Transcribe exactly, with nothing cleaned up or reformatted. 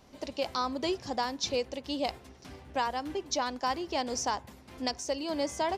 क्षेत्र के आमदई खदान क्षेत्र की है। प्रारंभिक जानकारी के अनुसार नक्सलियों ने सड़क